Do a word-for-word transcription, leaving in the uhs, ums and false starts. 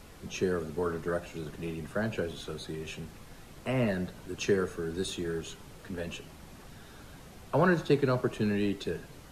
the chair of the board of directors of the Canadian Franchise Association, and the chair for this year's convention. I wanted to take an opportunity to